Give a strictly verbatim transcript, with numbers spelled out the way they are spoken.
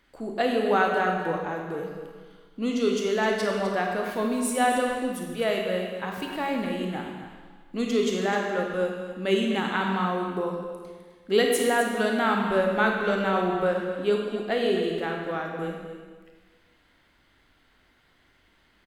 ku eye woagagbɔ agbe. Nudzodzoe la dze mɔ gake fɔmizi aɖe ƒu du biae be afi kae nèyina. Nudzodzoe la gblɔ be meyina ameawo gbɔ. Ɣleti la gblɔ nam be magblɔ na wò be yeku eye yegagbɔ agbe.